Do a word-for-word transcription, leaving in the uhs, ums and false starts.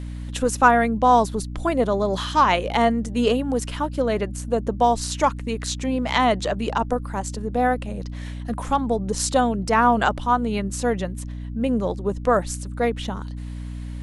which was firing balls, was pointed a little high, and the aim was calculated so that the ball struck the extreme edge of the upper crest of the barricade and crumbled the stone down upon the insurgents, mingled with bursts of grapeshot.